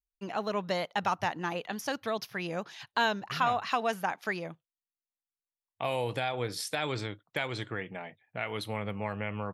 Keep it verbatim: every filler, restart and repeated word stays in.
a little bit about that night. I'm so thrilled for you. Um, how, yeah. how was that for you? Oh, that was, that was a, that was a great night. That was one of the more memorable